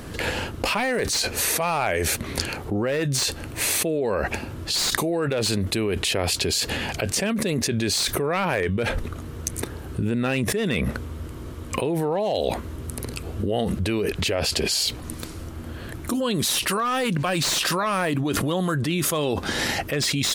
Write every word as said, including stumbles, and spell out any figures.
Pirates, five. Reds, four. Score doesn't do it justice. Attempting to describe the ninth inning overall won't do it justice. Going stride by stride with Wilmer Difo as he